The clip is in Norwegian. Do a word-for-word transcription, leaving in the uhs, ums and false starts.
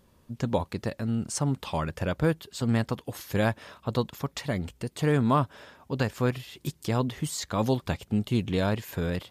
tilbake til en samtaleterapeut som mente at offeret hadde hatt fortrengte traumer, og derfor ikke hadde husket voldtekten tydeligere før